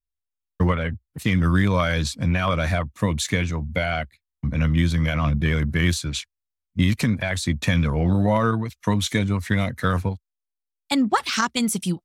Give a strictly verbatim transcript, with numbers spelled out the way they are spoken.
what I came to realize, and now that I have Probe Schedule back and I'm using that on a daily basis, you can actually tend to overwater with Probe Schedule if you're not careful. And what happens if you